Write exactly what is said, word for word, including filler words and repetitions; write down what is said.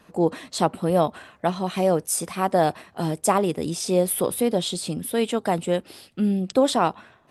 顾小朋友，然后还有其他的呃家里的一些琐碎的事情，所以就感觉嗯多少